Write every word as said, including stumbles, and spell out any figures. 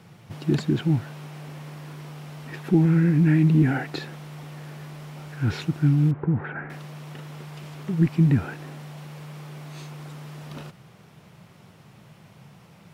Just this one. four hundred ninety yards. Gotta slip in a little closer. But we can do it.